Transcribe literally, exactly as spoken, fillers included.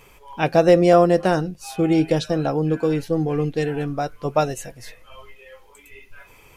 Akademia honetan, zuri ikasten lagunduko dizun boluntarioren bat topa dezakezu.